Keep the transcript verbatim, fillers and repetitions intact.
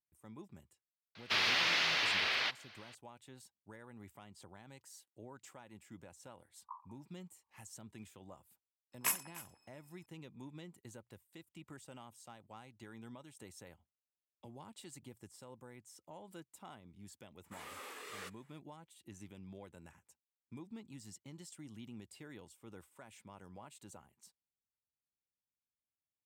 from movement. Whether it's classic dress watches, rare and refined ceramics, or tried and true bestsellers, Movement has something she'll love. And right now, everything at Movement is up to fifty percent off site-wide during their Mother's Day sale. A watch is a gift that celebrates all the time you spent with Mom. And a Movement watch is even more than that. Movement uses industry-leading materials for their fresh, modern watch designs.